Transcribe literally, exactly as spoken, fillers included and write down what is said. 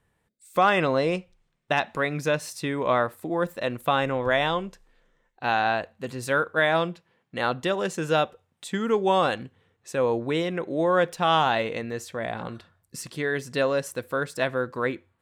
Finally, that brings us to our fourth and final round, uh, the dessert round. Now, Dillis is up two to one, so a win or a tie in this round secures Dillis the first ever Great